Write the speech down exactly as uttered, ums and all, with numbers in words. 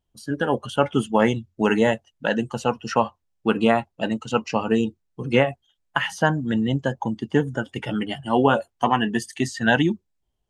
بس انت لو كسرته اسبوعين ورجعت، بعدين كسرته شهر ورجعت، بعدين كسرت شهرين ورجعت، احسن من ان انت كنت تفضل تكمل. يعني هو طبعا البيست كيس سيناريو